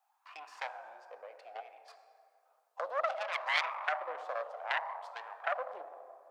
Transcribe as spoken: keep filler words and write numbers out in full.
eighteen seventies and nineteen eighties. Although they had a lot of popular songs and albums, they were probably